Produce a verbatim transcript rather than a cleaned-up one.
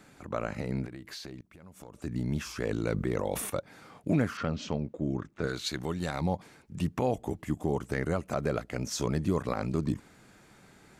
Barbara Hendricks e il pianoforte di Michel Béroff. Una chanson courte, se vogliamo, di poco più corta in realtà della canzone di Orlando di